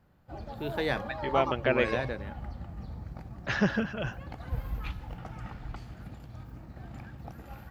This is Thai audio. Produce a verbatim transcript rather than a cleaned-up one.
คือขยับพี่ว่ามันก็เลยแล้วเดี๋ยวนี้